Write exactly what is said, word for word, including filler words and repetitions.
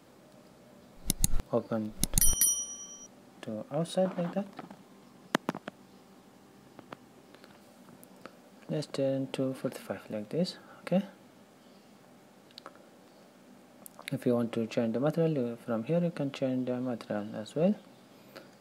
open to outside like that. Let's turn to forty-five like this. Okay. If you want to change the material from here, you can change the material as well.